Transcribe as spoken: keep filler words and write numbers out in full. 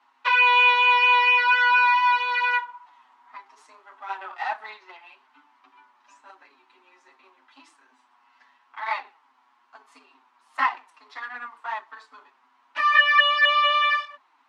Practicing vibrato every day so that you can use it in your pieces. Alright, let's see. Sides. Concerto number five, first movement.